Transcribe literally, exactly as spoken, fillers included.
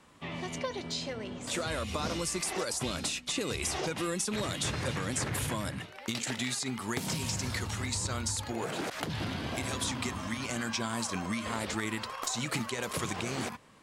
Let's go to Chili's. Try our bottomless express lunch. Chili's, pepper and some lunch, pepper and some fun. Introducing great tasting Capri Sun Sport. It helps you get re-energized and rehydrated so you can get up for the game.